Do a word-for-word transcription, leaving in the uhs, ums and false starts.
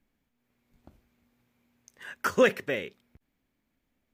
Clickbait.